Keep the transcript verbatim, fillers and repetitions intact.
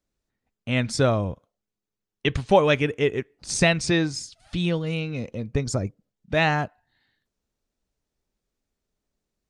And so it perform like it, it, it senses feeling and, and things like that.